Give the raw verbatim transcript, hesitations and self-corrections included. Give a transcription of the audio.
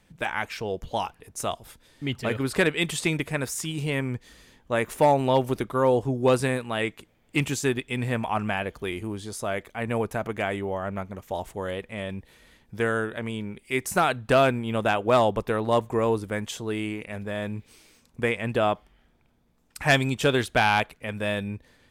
the actual plot itself. Me too. Like, it was kind of interesting to kind of see him like fall in love with a girl who wasn't like interested in him automatically, who was just like, I know what type of guy you are, I'm not going to fall for it. And they're, I mean, it's not done, you know, that well, but their love grows eventually, and then they end up having each other's back, and then